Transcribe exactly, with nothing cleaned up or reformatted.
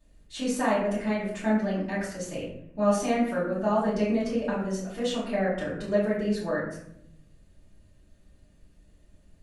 She sighed with a kind of trembling ecstasy, while Sandford, with all the dignity of his official character, delivered these words.